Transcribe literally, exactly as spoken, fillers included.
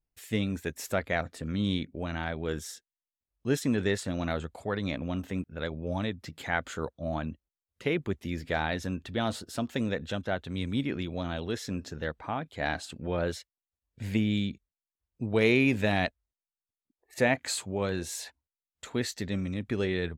things that stuck out to me when I was listening to this and when I was recording it. And one thing that I wanted to capture on tape with these guys, and to be honest, something that jumped out to me immediately when I listened to their podcast was the way that sex was twisted and manipulated